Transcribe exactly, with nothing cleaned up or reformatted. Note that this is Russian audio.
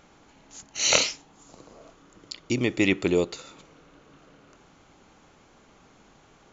имя переплет